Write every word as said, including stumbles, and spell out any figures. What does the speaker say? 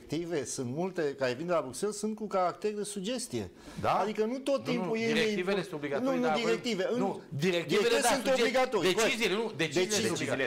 Sunt multe care vin de la Bruxelles, sunt cu caracter de sugestie. Da? Adică nu tot timpul... Nu, nu, directivele sunt obligatorii. Nu, nu, directive. Nu, directivele sunt obligatorii. Deciziile, nu, deciziile sunt obligatorii.